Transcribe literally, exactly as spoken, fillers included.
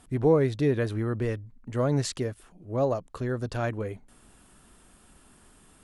We boys did as we were bid, drawing the skiff well up clear of the tideway.